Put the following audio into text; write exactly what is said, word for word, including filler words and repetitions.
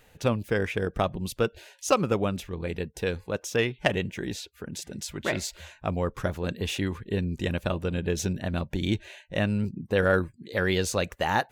its own fair share of problems, but some of the ones related to, let's say, head injuries, for instance, which right. is a more prevalent issue in the N F L than it is in M L B. And there are areas like that